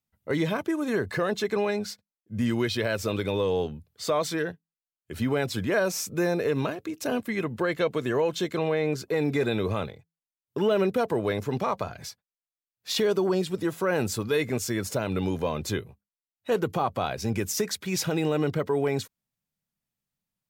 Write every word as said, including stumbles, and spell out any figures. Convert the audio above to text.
Are you happy with your current chicken wings? Do you wish you had something a little saucier? If you answered yes, then it might be time for you to break up with your old chicken wings and get a new honey. Lemon pepper wing from Popeyes. Share the wings with your friends so they can see it's time to move on too. Head to Popeyes and get six-piece honey lemon pepper wings.